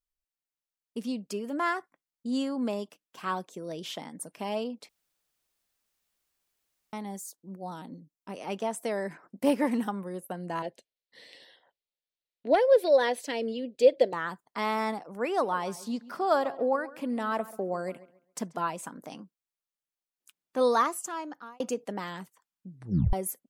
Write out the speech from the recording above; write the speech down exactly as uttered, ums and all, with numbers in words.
If you do the math, you make calculations, okay? Minus one. I, I guess there are bigger numbers than that. When was the last time you did the math and realized you could or could not afford to buy something? The last time I did the math was